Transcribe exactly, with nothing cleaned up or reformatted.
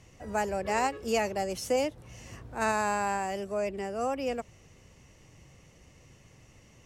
Valorar y agradecer al gobernador y a los